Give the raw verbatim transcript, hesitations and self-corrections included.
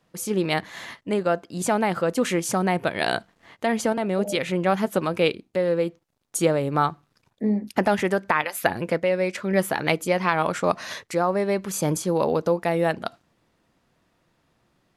游戏里面那个一笑奈何就是肖奈本人，但是肖奈没有解释。你知道他怎么给贝微微解围吗？嗯，他当时就打着伞给贝微撑着伞来接他，然后说只要微微不嫌弃我，我都甘愿的。